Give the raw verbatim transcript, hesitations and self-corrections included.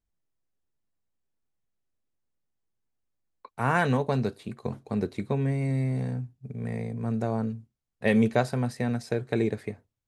Ah, no, cuando chico. Cuando chico me, me mandaban. En mi casa me hacían hacer caligrafía.